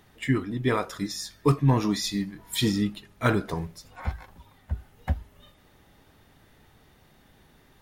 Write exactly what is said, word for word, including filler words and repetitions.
Lecture libératrice, hautement jouissive, physique, haletante.